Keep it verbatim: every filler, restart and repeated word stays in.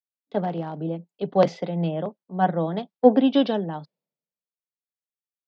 È variabile e può essere nero, marrone o grigio-giallastro.